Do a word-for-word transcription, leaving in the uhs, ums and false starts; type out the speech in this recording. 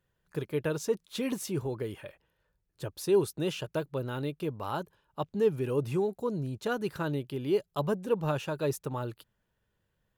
Cricketer से चिढ़ सी हो गई है जब से उसने शतक बनाने के बाद अपने विरोधियों को नीचा दिखाने के लिए अभद्र भाषा का इस्तेमाल किया।